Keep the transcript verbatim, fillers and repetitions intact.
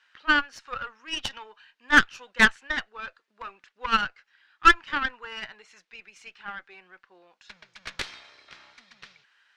plans for a regional natural gas network won't work. I'm Karen Weir and this is B B C Caribbean Report.